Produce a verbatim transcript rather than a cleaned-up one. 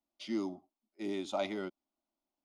you is I hear